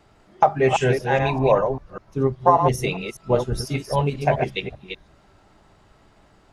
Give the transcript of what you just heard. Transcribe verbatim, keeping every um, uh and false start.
Publishers Emmy World, through Promising, was received only tepidly.